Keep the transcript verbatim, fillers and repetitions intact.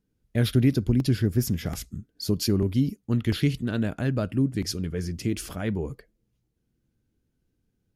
Er studierte Politische Wissenschaften, Soziologie und Geschichte an der Albert-Ludwigs-Universität Freiburg.